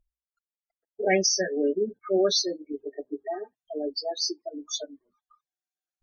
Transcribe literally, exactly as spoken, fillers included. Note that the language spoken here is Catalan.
L'any següent fou ascendit a capità de l'exèrcit de Luxemburg.